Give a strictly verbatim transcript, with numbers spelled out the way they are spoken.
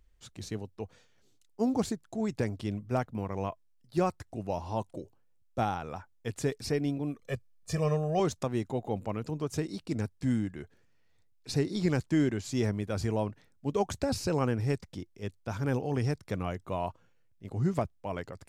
sivuttu. Onko sitten kuitenkin Blackmorella jatkuva haku päällä? Että se, se niin kuin, et sillä on ollut loistavia kokoonpanoja. Tuntuu, että se ei ikinä tyydy. Se ei ikinä tyydy siihen, mitä sillä on. Mutta onko tässä sellainen hetki, että hänellä oli hetken aikaa niin kuin hyvät palikat